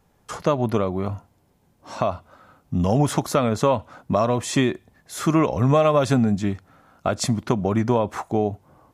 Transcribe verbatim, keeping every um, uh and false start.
쳐다보더라고요. 하, 너무 속상해서 말없이 술을 얼마나 마셨는지 아침부터 머리도 아프고